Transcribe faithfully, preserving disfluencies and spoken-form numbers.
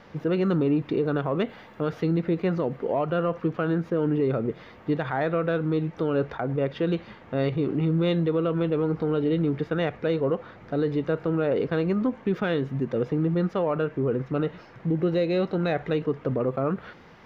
হিসেবে কিন্তু মেরিট এখানে হবে এবং সিগনিফিকেন্স অফ অর্ডার অফ প্রিফারেন্সের অনুযায়ী হবে, যেটা হায়ার অর্ডার মেরিট তোমাদের থাকবে অ্যাকচুয়ালি হিউম্যান ডেভেলপমেন্ট এবং তোমরা যদি নিউট্রিশনে অ্যাপ্লাই করো তাহলে যেটা তোমরা এখানে কিন্তু প্রিফারেন্স দিতে হবে, সিগনিফিকেন্স অফ অর্ডার প্রিফারেন্স মানে দুটো জায়গায়ও তোমরা অ্যাপ্লাই করতে পারো, কারণ